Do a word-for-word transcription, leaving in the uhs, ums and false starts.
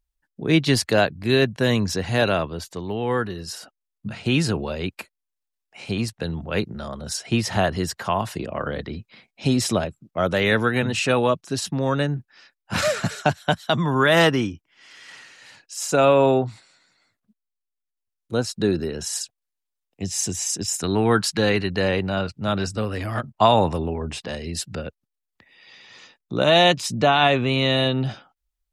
We just got good things ahead of us. The Lord is, he's awake. He's been waiting on us. He's had his coffee already. He's like, are they ever going to show up this morning? I'm ready. So let's do this. It's it's, it's the Lord's day today, not, not as though they aren't all of the Lord's days, but let's dive in